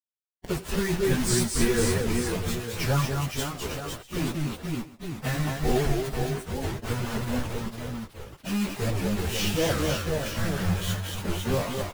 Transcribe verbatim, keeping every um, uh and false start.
The frequency spirit jump, jump, jump, jump, and oh, even the sheriff is